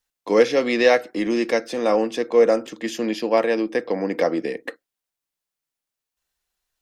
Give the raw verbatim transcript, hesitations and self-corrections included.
Kohesio bideak irudikatzen laguntzeko erantzukizun izugarria dute komunikabideek.